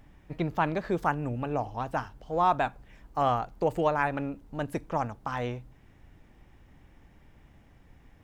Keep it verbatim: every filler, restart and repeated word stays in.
กินฟันก็คือฟันหนูมันหลอจ้ะเพราะว่าแบบเอ่อตัวฟลูออไรด์มันมันสึกกร่อนออกไป